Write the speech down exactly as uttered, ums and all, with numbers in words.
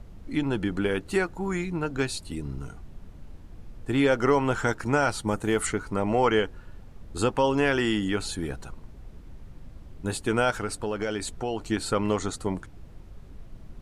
и на библиотеку, и на гостиную. Три огромных окна, смотревших на море, заполняли ее светом. На стенах располагались полки со множеством книг.